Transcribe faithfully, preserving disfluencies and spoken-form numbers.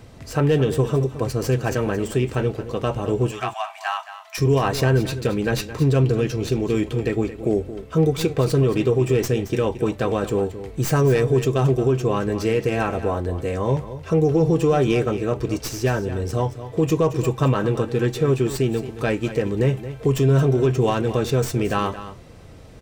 삼 년 연속 한국 버섯을 가장 많이 수입하는 국가가 바로 호주라고 합니다. 주로 아시안 음식점이나 식품점 등을 중심으로 유통되고 있고 한국식 버섯 요리도 호주에서 인기를 얻고 있다고 하죠. 이상 왜 호주가 한국을 좋아하는지에 대해 알아보았는데요. 한국은 호주와 이해관계가 부딪히지 않으면서 호주가 부족한 많은 것들을 채워줄 수 있는 국가이기 때문에 호주는 한국을 좋아하는 것이었습니다.